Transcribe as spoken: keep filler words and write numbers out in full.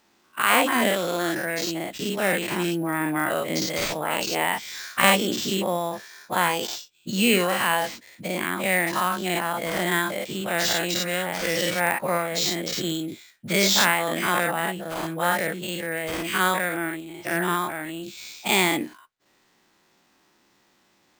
I find it a little encouraging that people are becoming more and more open to this whole idea. I think people like you have been out there and talking about this, and now that people are starting to realize there's a direct correlation between this child and how they're watching and what their behavior is and how they're learning it or not learning. And